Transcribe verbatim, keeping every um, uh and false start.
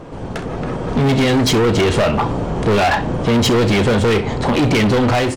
因为今天是期货结算嘛，对不对？今天期货结算，所以从一点钟开始